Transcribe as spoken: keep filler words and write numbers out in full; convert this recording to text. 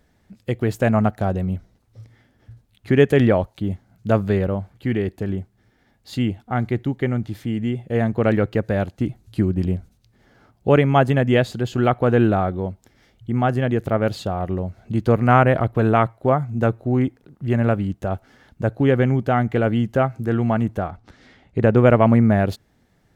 E questa è Non Academy. Chiudete gli occhi, davvero, chiudeteli. Sì, anche tu che non ti fidi e hai ancora gli occhi aperti, chiudili. Ora immagina di essere sull'acqua del lago, immagina di attraversarlo, di tornare a quell'acqua da cui viene la vita, da cui è venuta anche la vita dell'umanità e da dove eravamo immersi.